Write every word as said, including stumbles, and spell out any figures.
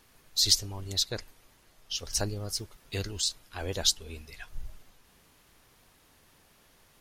Sistema honi esker, sortzaile batzuk erruz aberastu egin dira.